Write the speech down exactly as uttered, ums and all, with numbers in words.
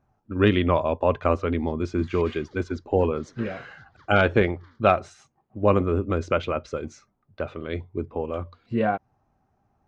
really not our podcast anymore. This is George's. This is Paula's. Yeah. And I think that's one of the most special episodes, definitely, with Paula. Yeah.